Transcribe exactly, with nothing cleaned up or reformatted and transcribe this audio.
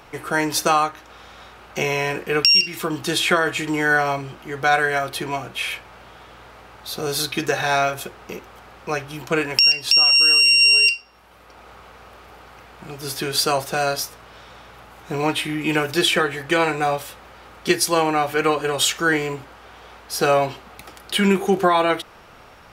your crane stock, and it'll keep you from discharging your um, your battery out too much. So this is good to have. It, like you can put it in a crane stock real easily. I'll just do a self-test, and once you you know discharge your gun enough, gets low enough, it'll it'll scream. So two new cool products.